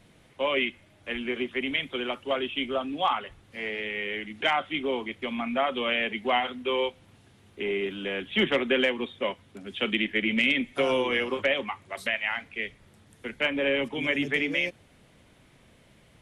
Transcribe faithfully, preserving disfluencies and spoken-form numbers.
Poi è il riferimento dell'attuale ciclo annuale. Eh, il grafico che ti ho mandato è riguardo eh, il, il future dell'Eurostoxx, perciò di riferimento ah, europeo, ma va bene anche per prendere come riferimento